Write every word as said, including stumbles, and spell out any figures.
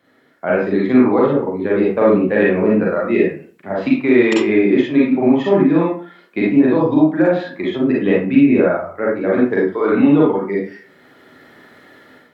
a la selección uruguaya porque ya había estado en Italia noventa también. Así que eh, es un equipo muy sólido que tiene dos duplas que son de la envidia prácticamente de todo el mundo porque